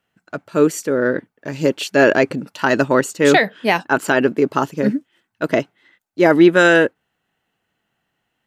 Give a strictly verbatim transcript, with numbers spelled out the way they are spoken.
a post or a hitch that I can tie the horse to? Sure, yeah. Outside of the apothecary? Mm-hmm. Okay. Yeah, Riva